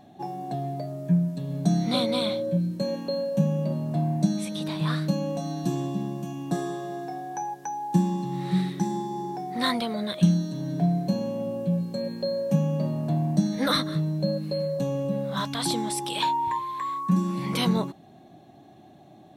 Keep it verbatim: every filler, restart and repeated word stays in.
ねえねえ、好きだよ。なんでもない。な、私も好き。でも